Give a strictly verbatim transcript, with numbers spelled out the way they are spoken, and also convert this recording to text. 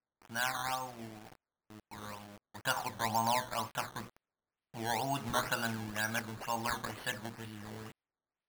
تقنعها وتاخد ضمانات او تاخد وعود مثلا ان العماد ان شاء الله يقدر يسدد